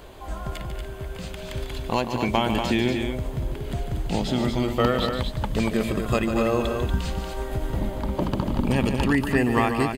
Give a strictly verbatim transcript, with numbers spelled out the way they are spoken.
I like to combine the two. We'll super glue first, then we go for the putty weld. We have a three fin rocket.